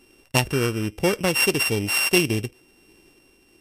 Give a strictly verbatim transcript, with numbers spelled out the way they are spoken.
after a report by citizens stated,